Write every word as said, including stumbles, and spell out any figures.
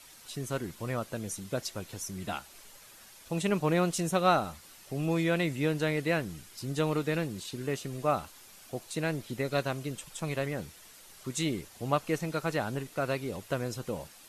친서를 보내왔다면서 이같이 밝혔습니다. 통신은 보내온 친서가 국무위원회 위원장에 대한 진정으로 되는 신뢰심과 혹진한 기대가 담긴 초청이라면 굳이 고맙게 생각하지 않을 까닭이 없다면서도